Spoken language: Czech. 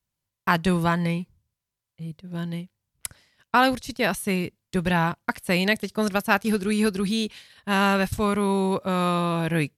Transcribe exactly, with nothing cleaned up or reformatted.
a do vany. I do vany. Ale určitě asi dobrá akce. Jinak teď z dvacátého druhého druhého ve fóru uh, Roy